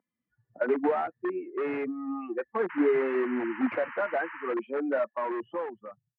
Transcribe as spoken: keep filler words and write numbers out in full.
adeguati, e, e poi si è incartata anche con la vicenda Paolo Sousa,